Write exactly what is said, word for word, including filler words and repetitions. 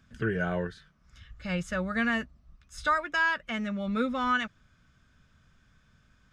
Three hours. Okay, so we're gonna start with that and then we'll move on.